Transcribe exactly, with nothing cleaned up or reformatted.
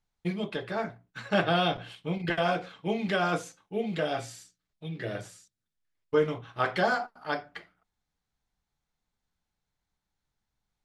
Mismo que acá. Un gas, un gas, un gas, un gas. Bueno, acá, ac-